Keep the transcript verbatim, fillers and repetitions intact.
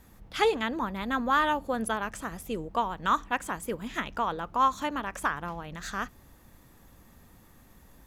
ถ้าอย่างนั้นหมอแนะนำว่าเราควรจะรักษาสิวก่อนเนาะรักษาสิวให้หายก่อนแล้วก็ค่อยมารักษารอยนะคะ